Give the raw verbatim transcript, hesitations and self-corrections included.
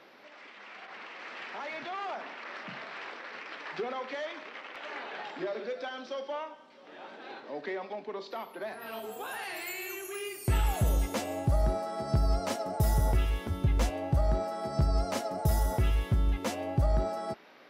How you doing? Doing okay? You had a good time so far? Okay, I'm going to put a stop to that. Away we go!